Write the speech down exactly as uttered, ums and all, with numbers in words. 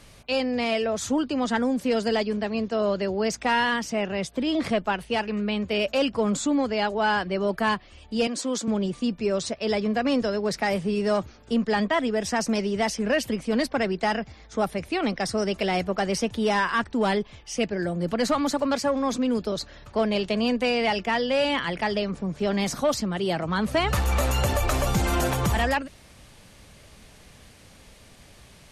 En eh, los últimos anuncios del Ayuntamiento de Huesca se restringe parcialmente el consumo de agua de boca y en sus municipios. El Ayuntamiento de Huesca ha decidido implantar diversas medidas y restricciones para evitar su afección en caso de que la época de sequía actual se prolongue. Por eso vamos a conversar unos minutos con el teniente de alcalde, alcalde en funciones, José María Romance, para hablar de